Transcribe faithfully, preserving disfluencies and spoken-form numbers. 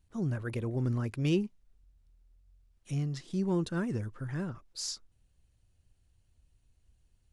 He'll never get a woman like me. And he won't either, perhaps.